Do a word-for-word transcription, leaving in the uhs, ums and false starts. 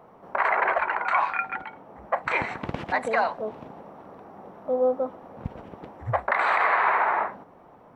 Let's go. Go, go, go.